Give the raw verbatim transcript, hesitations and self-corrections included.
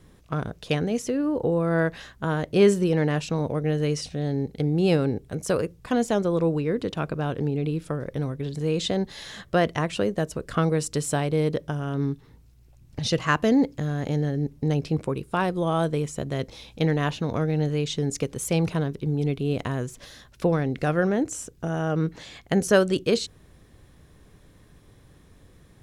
Uh, can they sue, or uh, is the international organization immune? And so it kind of sounds a little weird to talk about immunity for an organization, but actually that's what Congress decided um, should happen. Uh, in the nineteen forty-five law, they said that international organizations get the same kind of immunity as foreign governments. Um, and so the issue